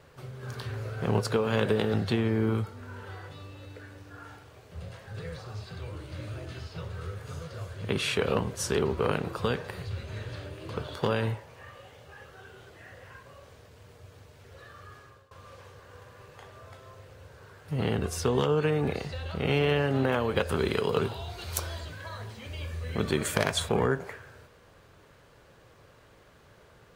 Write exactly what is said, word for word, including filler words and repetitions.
And let's go ahead and do a show. Let's see, we'll go ahead and click, click play. And it's still loading, and now we got the video loaded. We'll do fast forward.